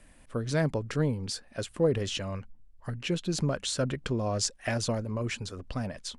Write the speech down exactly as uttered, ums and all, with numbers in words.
For example, dreams, as Freud has shown, are just as much subject to laws as are the motions of the planets.